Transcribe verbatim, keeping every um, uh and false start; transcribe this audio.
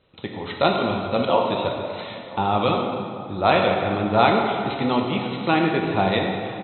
Trikot stand und was es damit auf sich hat. Aber leider kann man sagen, ist genau dieses kleine Detail